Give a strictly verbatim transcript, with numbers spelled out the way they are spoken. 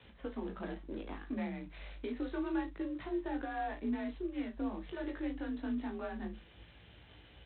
소송을 걸었습니다. 네, 이 소송을 맡은 판사가 이날 심리에서 힐러리 클린턴 전 장관한테